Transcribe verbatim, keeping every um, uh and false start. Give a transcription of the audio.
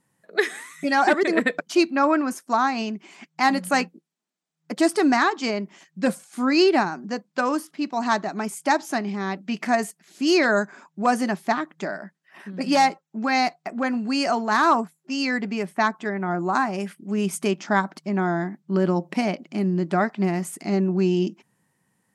You know, everything was cheap. No one was flying. And it's like, just imagine the freedom that those people had, that my stepson had, because fear wasn't a factor. Mm-hmm. But yet when, when we allow fear to be a factor in our life, we stay trapped in our little pit in the darkness, and we